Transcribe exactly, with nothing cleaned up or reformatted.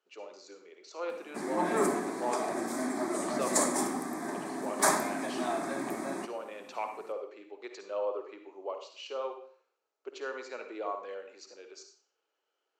joins a Zoom meeting. So all you have to do is log in, log in, put yourself on, and just watch the match, join in, talk with other people, get to know other people who watch the show. But Jeremy's going to be on there, and he's going to just